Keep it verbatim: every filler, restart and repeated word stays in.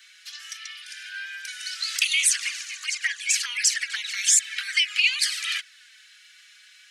Elizabeth, what about these flowers for the mothers? Oh, they're beautiful.